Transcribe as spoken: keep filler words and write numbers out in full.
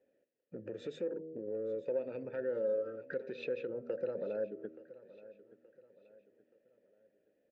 البروسيسور، وطبعا اهم حاجه كارت الشاشه لو انت هتلعب العاب وكده.